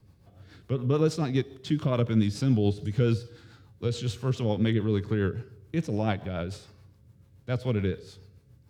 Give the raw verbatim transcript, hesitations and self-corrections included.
But, but let's not get too caught up in these symbols, because let's just, first of all, make it really clear. It's a light, guys. That's what it is.